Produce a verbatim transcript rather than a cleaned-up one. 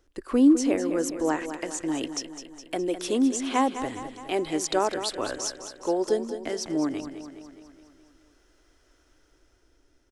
The queen's hair was black as night, and the king's had been, and his daughter's was, golden as morning.